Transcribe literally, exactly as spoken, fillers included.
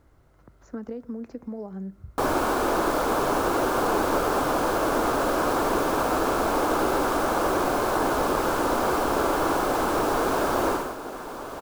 смотреть мультик мулан.